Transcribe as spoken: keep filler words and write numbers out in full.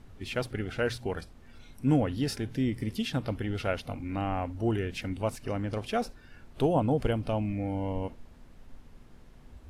ты сейчас превышаешь скорость. Но если ты критично там превышаешь там на более чем двадцать километров в час, то оно прям там